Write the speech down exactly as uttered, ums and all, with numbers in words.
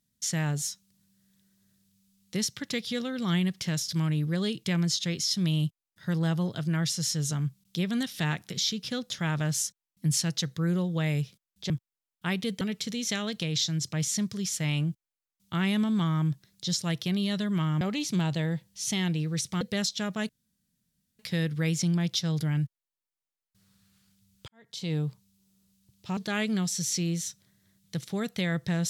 says, "This particular line of testimony really demonstrates to me her level of narcissism, given the fact that she killed Travis in such a brutal way. I did the honor to these allegations by simply saying, I am a mom, just like any other mom. Jody's mother, Sandy, responded the best job I could raising my children." Part two. Possible diagnoses, the four therapists,